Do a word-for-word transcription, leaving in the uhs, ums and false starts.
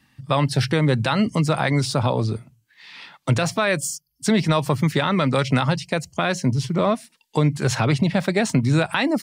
Warum zerstören wir dann unser eigenes Zuhause? Und das war jetzt ziemlich genau vor fünf Jahren beim Deutschen Nachhaltigkeitspreis in Düsseldorf. Und das habe ich nicht mehr vergessen. Diese eine